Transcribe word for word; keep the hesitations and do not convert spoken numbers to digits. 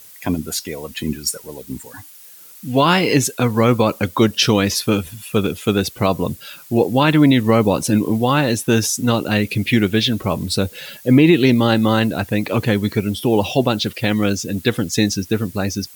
kind of the scale of changes that we're looking for. Why is a robot a good choice for for the, for this problem? Why do we need robots, and why is this not a computer vision problem? So immediately in my mind, I think, okay, we could install a whole bunch of cameras and different sensors, different places,